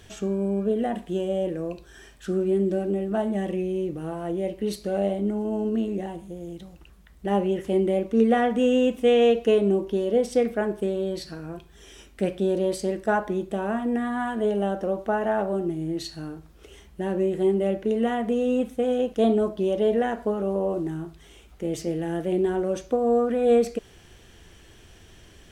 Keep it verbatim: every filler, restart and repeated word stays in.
Subir al cielo, subiendo en el valle arriba, y el Cristo en un milladero. La Virgen del Pilar dice que no quiere ser francesa, que quiere ser capitana de la tropa aragonesa. La Virgen del Pilar dice que no quiere la corona, que se la den a los pobres.